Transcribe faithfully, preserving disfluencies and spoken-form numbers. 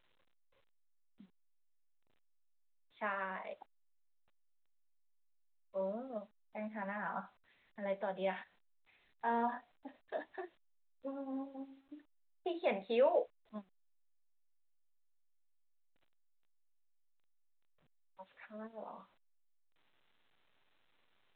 ใช่โอ้แป้งทาหน้าเหรออะไรต่อดีอะเอออืมที่เขียนคิ้วอืมข้างล่างเหรอ